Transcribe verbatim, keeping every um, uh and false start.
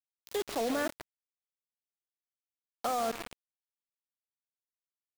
是头吗？呃，